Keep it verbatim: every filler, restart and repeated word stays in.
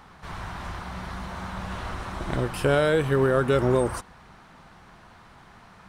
Okay, here we are getting a little